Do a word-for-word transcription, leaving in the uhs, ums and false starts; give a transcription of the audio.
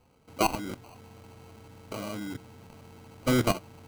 Um, um, over.